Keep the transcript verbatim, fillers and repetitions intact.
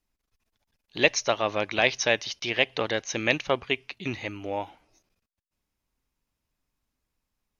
Letzterer war gleichzeitig Direktor der Zementfabrik in Hemmoor.